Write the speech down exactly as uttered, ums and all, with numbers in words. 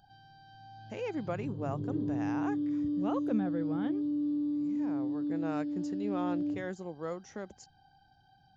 Hey everybody, welcome back. Welcome everyone. Yeah, we're gonna continue on Kara's little road trip